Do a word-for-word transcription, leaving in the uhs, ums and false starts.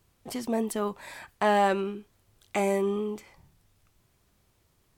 which is mental. Um, and